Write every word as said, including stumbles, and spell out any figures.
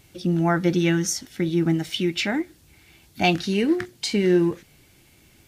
making more videos for you in the future. Thank you to